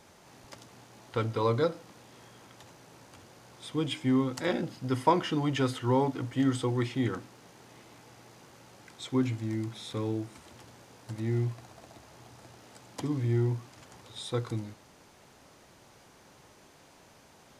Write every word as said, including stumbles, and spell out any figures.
type delegate, switch view, and the function we just wrote appears over here. Switch view, solve view, to view, second.